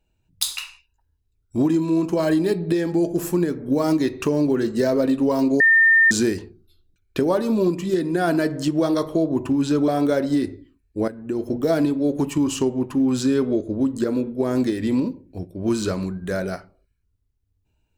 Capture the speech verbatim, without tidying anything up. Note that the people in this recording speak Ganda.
Buli muntu alina eddembe okufuna eggwanga ettongole gy'abalirwanga obutuuze. Tewali muntu yenna anaggyibwangako obutuuze bwanga lye wadde okugaanibwa okukyusa obutuuze bwe okubuggya mu ggwanga erimu okubuzza mu ddala.